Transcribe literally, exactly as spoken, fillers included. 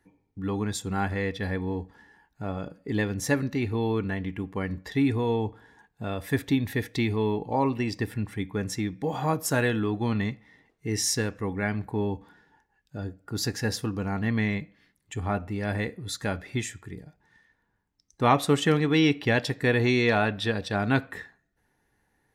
लोगों ने सुना है, चाहे वो eleven seventy हो, ninety-two point three हो, uh, fifteen fifty हो, all these different frequency, बहुत सारे लोगों ने इस प्रोग्राम को uh, को सक्सेसफुल बनाने में जो हाथ दिया है उसका भी शुक्रिया। तो आप सोचते होंगे भाई ये क्या चक्कर है, ये आज अचानक